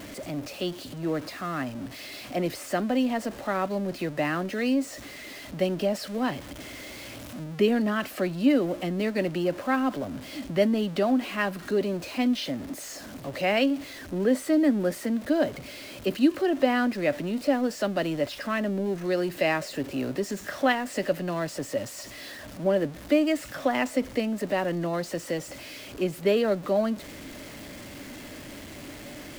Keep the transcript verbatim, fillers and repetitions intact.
and take your time. And if somebody has a problem with your boundaries, then guess what? They're not for you, and they're going to be a problem. Then they don't have good intentions, okay? Listen and listen good. If you put a boundary up and you tell somebody that's trying to move really fast with you, this is classic of narcissists. One of the biggest classic things about a narcissist is they are going to